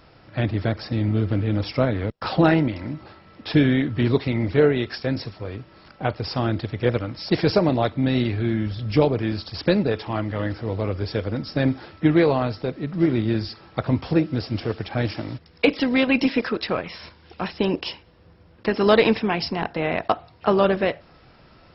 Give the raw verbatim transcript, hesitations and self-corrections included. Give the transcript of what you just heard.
anti-vaccine movement in Australia, claiming to be looking very extensively at the scientific evidence. If you're someone like me whose job it is to spend their time going through a lot of this evidence, then you realise that it really is a complete misinterpretation. It's a really difficult choice. I think there's a lot of information out there, a lot of it